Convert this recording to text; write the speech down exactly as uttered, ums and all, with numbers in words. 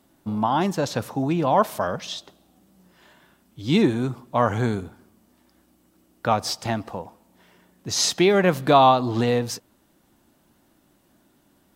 reminds us of who we are first. You are who? God's temple. The Spirit of God lives